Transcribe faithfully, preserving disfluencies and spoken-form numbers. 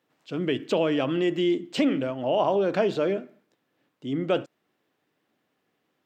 準備再飲呢啲清涼可口嘅溪水啦。點不